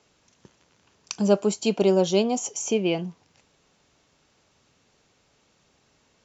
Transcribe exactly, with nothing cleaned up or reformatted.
запусти приложение с севен